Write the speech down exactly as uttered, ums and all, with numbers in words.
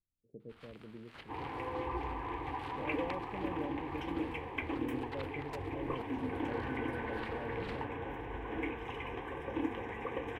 Köpek vardı bilirsin. Yani aklıma geldi dedim. Belki de bakmaya